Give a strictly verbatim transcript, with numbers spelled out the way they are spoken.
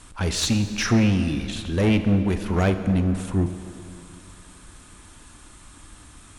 I see trees laden with ripening fruit.